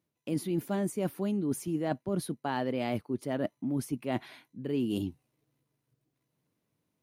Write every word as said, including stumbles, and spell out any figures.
En su infancia fue inducida por su padre a escuchar música reggae.